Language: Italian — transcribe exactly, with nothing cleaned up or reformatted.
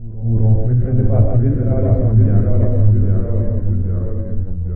mentre le parti ventrali sono bianche.